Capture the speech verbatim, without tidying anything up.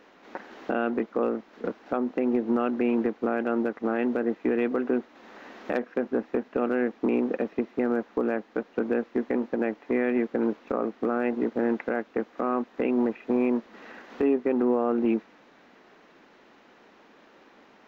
uh, because something is not being deployed on the client. But if you're able to access the Swift order, it means S C C M has full access to this. You can connect here, you can install client, you can interactive prompt, ping machine, so you can do all these